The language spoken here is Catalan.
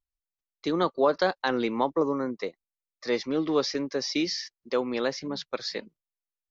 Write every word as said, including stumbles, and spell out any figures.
Té una quota en l'immoble donanter: tres mil dues-centes sis deu mil·lèsimes per cent.